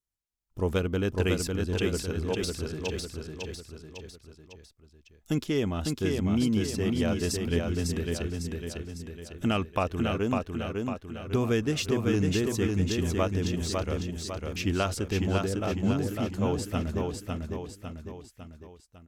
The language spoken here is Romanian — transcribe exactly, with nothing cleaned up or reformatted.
Proverbele treisprezece. Încheiem astăzi mini-seria despre blândețe. În al patrulea rând, dovedește blândețe când cineva te mustră și lasă-te modelat, nu fi ca o stană.